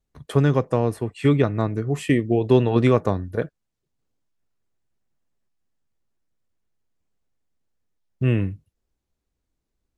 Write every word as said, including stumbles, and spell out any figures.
전에 갔다 와서 기억이 안 나는데 혹시 뭐 넌 어디 갔다 왔는데? 응.